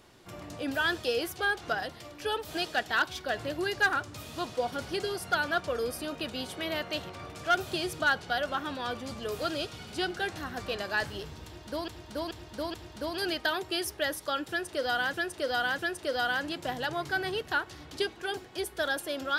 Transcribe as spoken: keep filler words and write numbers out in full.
इमरान के इस बात पर ट्रंप ने कटाक्ष करते हुए कहा, वो बहुत ही दोस्ताना पड़ोसियों के बीच में रहते हैं। ट्रंप की इस बात पर वहां मौजूद लोगों ने जमकर ठहाके लगा दिए। दो, दो, दो, दोनों नेताओं के इस प्रेस कॉन्फ्रेंस के दौरान के दौरान के दौरान ये पहला मौका नहीं था जब ट्रंप इस तरह से इमरान